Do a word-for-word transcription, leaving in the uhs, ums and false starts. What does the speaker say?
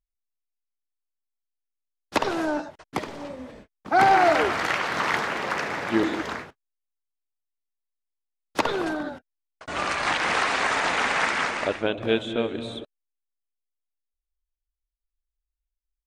You. Advent Health Service.